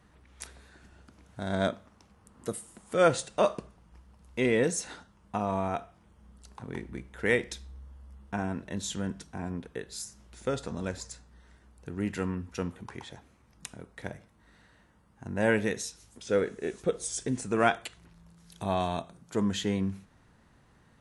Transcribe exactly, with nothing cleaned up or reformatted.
Uh, the first up is our, we, we create an instrument, and it's first on the list, the Redrum drum computer. Okay, and there it is. So it, it puts into the rack our drum machine,